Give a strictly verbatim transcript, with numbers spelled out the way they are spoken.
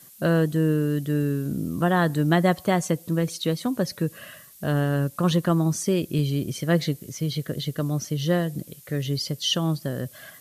euh, de, de, voilà, de m'adapter à cette nouvelle situation parce que euh, quand j'ai commencé, et j'ai, c'est vrai que j'ai, j'ai, j'ai commencé jeune et que j'ai eu cette chance de,